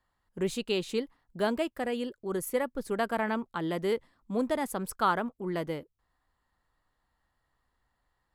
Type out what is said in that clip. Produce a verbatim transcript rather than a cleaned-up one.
ரிஷிகேஷில் கங்கைக் கரையில் ஒரு சிறப்பு சுடகரணம் அல்லது முந்தன சம்ஸ்காரம் உள்ளது.